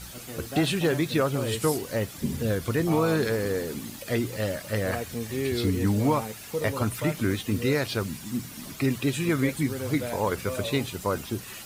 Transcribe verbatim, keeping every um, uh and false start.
Okay, det synes jeg er vigtigt også at forstå, at øh, på den måde øh, er, er, er jura, er konfliktløsning, det er altså, det, det synes jeg virkelig helt for efter fortjeneste for altid.